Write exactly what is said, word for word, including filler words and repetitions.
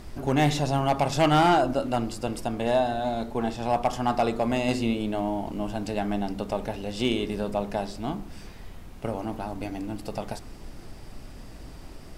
Coneixes en una persona, doncs, doncs també coneixes a la persona tal i com és i, i no, no senzillament en tot el que has llegit i tot el que has, no? Però bueno, clar, òbviament doncs tot el que has